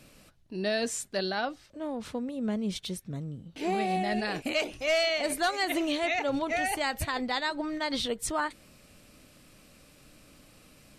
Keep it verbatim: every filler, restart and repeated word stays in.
Nurse the love? No, for me, money is just money. Hey, Nana. As long as in happy, no mood to see a tandana gumna the